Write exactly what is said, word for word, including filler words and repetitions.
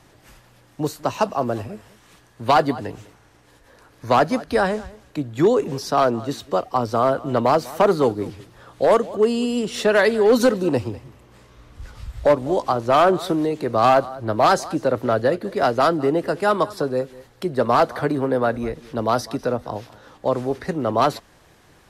मुस्तहब अमल है, वाजिब नहीं। वाजिब क्या है कि जो इंसान जिस पर आज़ान नमाज फ़र्ज हो गई है और कोई शरई उज़्र भी नहीं है और वो आज़ान सुनने के बाद नमाज की तरफ ना जाए, क्योंकि आज़ान देने का क्या मकसद है कि जमात खड़ी होने वाली है, नमाज की तरफ आओ, और वो फिर नमाज